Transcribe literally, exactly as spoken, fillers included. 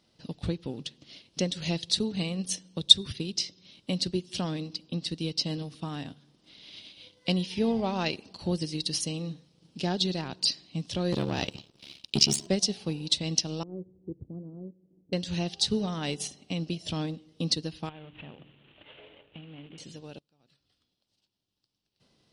or crippled than to have two hands or two feet and to be thrown into the eternal fire. And if your eye causes you to sin, gouge it out and throw it away. It is better for you to enter life with one eye than to have two eyes and be thrown into the fire of hell. Amen. This is the word of God.